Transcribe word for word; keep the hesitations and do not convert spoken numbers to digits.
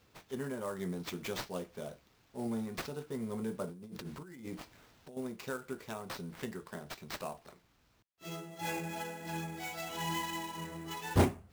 Internet arguments are just like that, only instead of being limited by the need to breathe, only character counts and finger cramps can stop them.